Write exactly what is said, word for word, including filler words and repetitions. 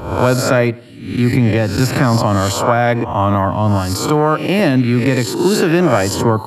website. You can get discounts on our swag on our online store, and you get exclusive invites to our